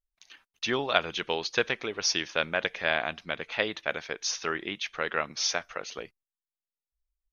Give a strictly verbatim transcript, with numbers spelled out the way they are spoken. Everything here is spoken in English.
Dual eligibles typically receive their Medicare and Medicaid benefits through each program separately.